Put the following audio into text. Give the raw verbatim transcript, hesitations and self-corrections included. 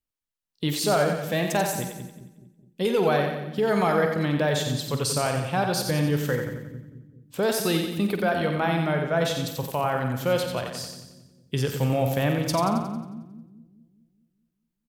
If so, fantastic. Either way, here are my recommendations for deciding how to spend your freedom. Firstly, think about your main motivations for FIRE in the first place. Is it for more family time?